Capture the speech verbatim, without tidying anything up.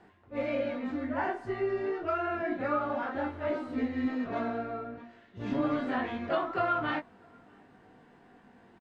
Et je vous l'assure, il y aura de la fraîcheur. Je vous invite encore à